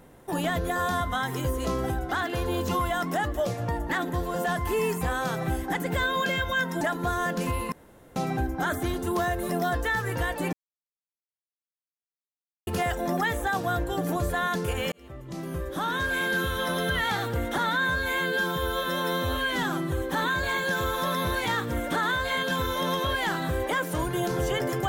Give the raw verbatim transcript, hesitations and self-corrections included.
ya nyama hizi, bali ni juu ya pepo na nguvu za giza katika ulimwengu jamani. Basi tuweni hodari katika uweza wa nguvu zake. Hallelujah, hallelujah, hallelujah, hallelujah. Yesu ni mshindi.